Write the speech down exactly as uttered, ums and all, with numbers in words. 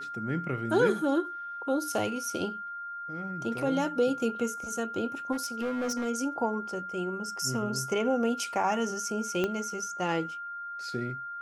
também para vender? Aham, consegue sim. Ah, Tem que olhar então. bem, tem que pesquisar bem para conseguir umas mais em conta. Tem umas que são Uhum, extremamente caras, assim, sem necessidade. sim.